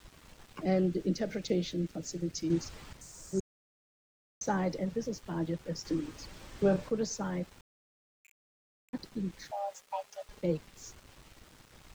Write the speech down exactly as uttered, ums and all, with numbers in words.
and interpretation facilities, side and business budget estimates were put aside in trust dates.